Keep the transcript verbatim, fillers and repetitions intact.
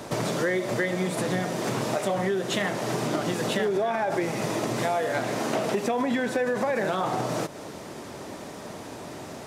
It's great, great news to him. I told him you're the champ. You know, he's a champ. He was all happy. Hell yeah. He told me you're his favorite fighter. No.